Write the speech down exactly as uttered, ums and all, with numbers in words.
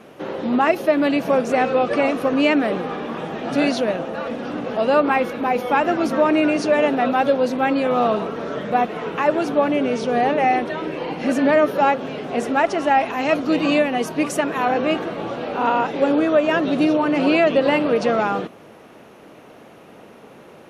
My family, for example, came from Yemen to Israel. Although my, my father was born in Israel and my mother was one year old. But I was born in Israel, and as a matter of fact, as much as I, I have good ear and I speak some Arabic, uh, when we were young, we didn't want to hear the language around.